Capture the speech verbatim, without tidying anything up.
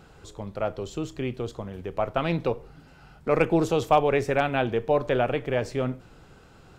Los contratos suscritos con el departamento. Los recursos favorecerán al deporte, la recreación